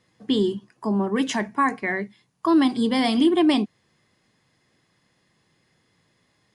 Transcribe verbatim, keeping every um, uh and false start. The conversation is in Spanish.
P, como Richard Parker, comen y beben libremente.